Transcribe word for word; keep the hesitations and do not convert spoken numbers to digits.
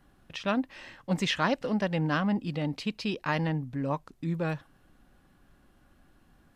Deutschland. Und sie schreibt unter dem Namen Identity einen Blog über